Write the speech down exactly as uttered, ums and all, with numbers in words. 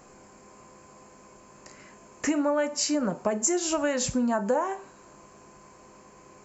ты молодчина поддерживаешь меня да